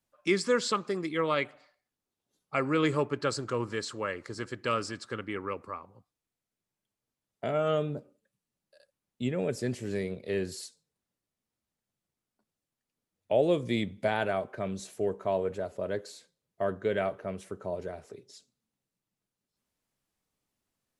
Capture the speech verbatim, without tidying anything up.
Is there something that you're like, I really hope it doesn't go this way, because if it does, it's going to be a real problem? Um, you know what's interesting is all of the bad outcomes for college athletics are good outcomes for college athletes.